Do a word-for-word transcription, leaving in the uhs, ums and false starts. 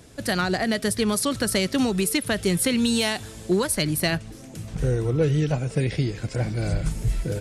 على أن تسليم السلطة سيتم بصفة سلمية وسلسة. والله هي لحظة تاريخية، خاطر احنا